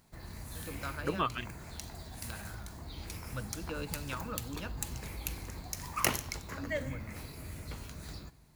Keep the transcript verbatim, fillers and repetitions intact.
Nói chung tao thấy đúng rồi, là mình cứ chơi theo nhóm là vui nhất. Mình